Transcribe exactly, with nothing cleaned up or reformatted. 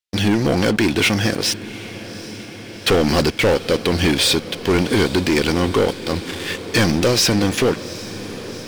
hur många bilder som helst. Tom hade pratat om huset på den öde delen av gatan ända sedan den folk